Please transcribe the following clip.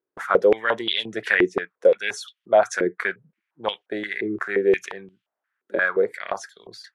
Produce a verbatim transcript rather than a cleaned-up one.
had already indicated that this matter could not be included in their W I C articles.